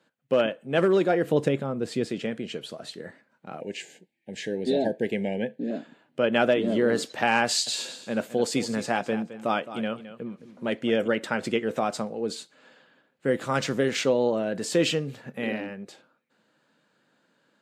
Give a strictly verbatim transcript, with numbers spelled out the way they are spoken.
but never really got your full take on the C S A championships last year, uh, which I'm sure was yeah. a heartbreaking moment. Yeah. But now that a yeah, year has passed and a full, and a full season, season has happened, happened thought, thought, you know, you know it might be a right time to get your thoughts on what was a very controversial uh, decision and